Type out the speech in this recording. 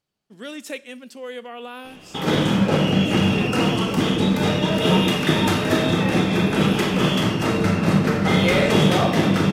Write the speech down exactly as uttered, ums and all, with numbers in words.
really take inventory of our lives?